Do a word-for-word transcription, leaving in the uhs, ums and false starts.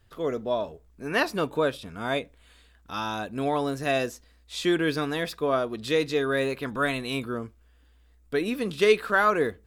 score the ball. And that's no question, all right? Uh, New Orleans has shooters on their squad with J J Redick and Brandon Ingram. But even Jay Crowder